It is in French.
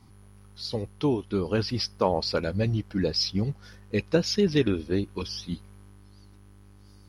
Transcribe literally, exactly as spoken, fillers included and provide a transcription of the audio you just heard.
Son taux de résistance à la manipulation est assez élevé aussi.